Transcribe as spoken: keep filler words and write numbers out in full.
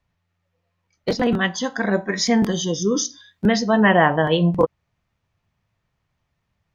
És la imatge que representa Jesús més venerada i important.